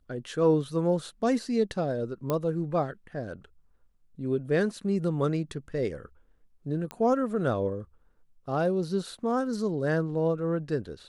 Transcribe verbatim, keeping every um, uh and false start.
I chose the most spicy attire that Mother Hubart had. You advanced me the money to pay her, and in a quarter of an hour I was as smart as a landlord or a dentist.